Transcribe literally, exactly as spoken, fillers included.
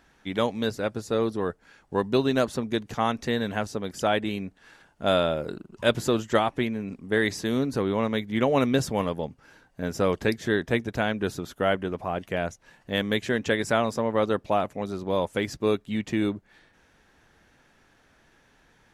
You don't miss episodes. Or we're building up some good content and have some exciting uh, episodes dropping in very soon. So we want to make you don't want to miss one of them. And so take sure take the time to subscribe to the podcast and make sure and check us out on some of our other platforms as well: Facebook, YouTube.